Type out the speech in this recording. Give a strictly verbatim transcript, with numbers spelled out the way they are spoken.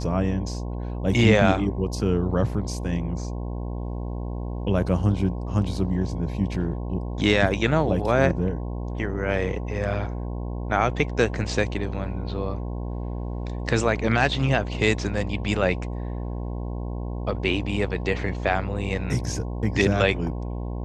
science, like yeah. you'd be able to reference things like a hundred hundreds of years in the future. Yeah, you know like what? You You're right. Yeah. No, I'll pick the consecutive one as well. Because, like, imagine you have kids and then you'd be like a baby of a different family and Ex- exactly. did like